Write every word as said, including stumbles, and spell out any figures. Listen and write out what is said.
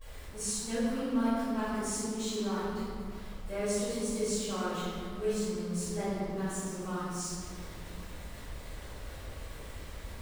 The Snow Queen might come back as soon as she liked. There stood his discharge, written in splendid masses of ice.